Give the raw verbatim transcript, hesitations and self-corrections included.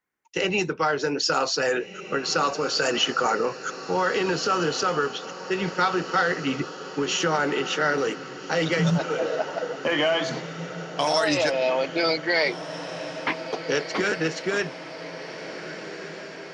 to any of the bars on the south side or the southwest side of Chicago, or in the southern suburbs, then you probably partied with Sean and Charlie. How you guys doing? Hey guys. How are you? Yeah, we're doing great. That's good. That's good.